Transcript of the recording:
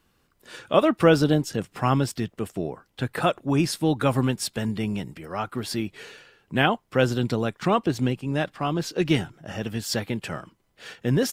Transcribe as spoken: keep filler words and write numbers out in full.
Other presidents have promised it before, to cut wasteful government spending and bureaucracy. Now, President-elect Trump is making that promise again ahead of his second term. And this